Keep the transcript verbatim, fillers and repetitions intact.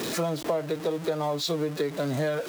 difference particle can also be taken here